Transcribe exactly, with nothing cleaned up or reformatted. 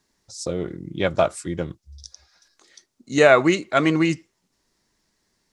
So you have that freedom. Yeah, we, I mean, we,